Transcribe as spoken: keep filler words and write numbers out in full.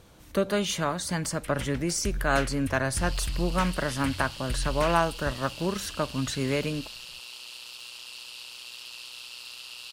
Tot això sense perjudici que els interessats puguen presentar qualsevol altre recurs que considerin